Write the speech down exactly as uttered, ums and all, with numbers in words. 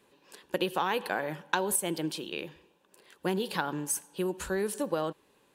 But if I go, I will send him to you. When he comes, he will prove the world